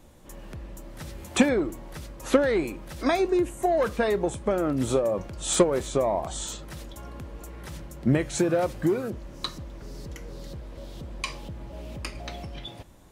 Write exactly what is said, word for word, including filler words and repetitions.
two, three, maybe four tablespoons of soy sauce. Mix it up good.